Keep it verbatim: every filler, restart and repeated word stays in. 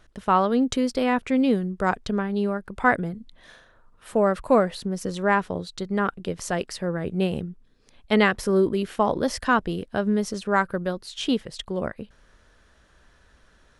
the following Tuesday afternoon brought to my New York apartment, for of course Missus Raffles did not give Sykes her right name, an absolutely faultless copy of Missus Rockerbilt's chiefest glory.